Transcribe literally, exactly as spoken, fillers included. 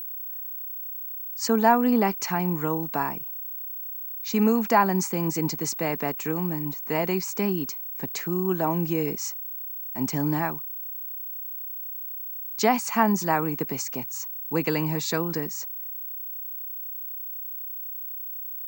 So Lowry let time roll by. She moved Alan's things into the spare bedroom, and there they've stayed for two long years, until now. Jess hands Lowry the biscuits, wiggling her shoulders.